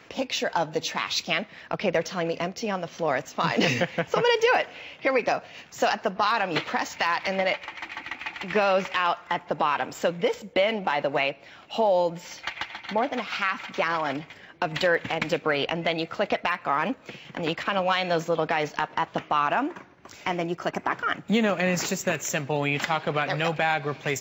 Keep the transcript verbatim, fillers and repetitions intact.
picture of the trash can. Okay, they're telling me empty on the floor. It's fine. So I'm going to do it. Here we go. So at the bottom, you press that, and then it goes out at the bottom. So this bin, by the way, holds more than a half gallon of dirt and debris. And then you click it back on, and then you kind of line those little guys up at the bottom, and then you click it back on. You know, and it's just that simple when you talk about no bag replacement.